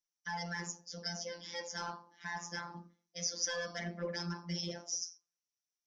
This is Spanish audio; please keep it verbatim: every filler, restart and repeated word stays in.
Además, su canción "Heads Up, Hands Down" es usada para el programa The Hills.